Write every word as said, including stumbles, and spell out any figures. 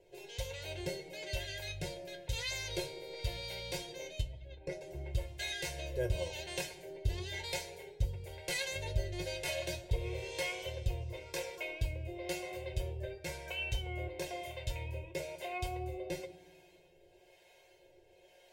Demo.